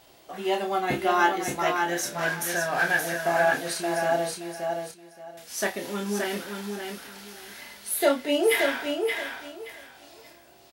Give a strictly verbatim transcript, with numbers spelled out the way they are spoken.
The other one I got is like this one, so I might whip that out. Just use that as use that as use that as second one when I'm when I'm soaping soaping.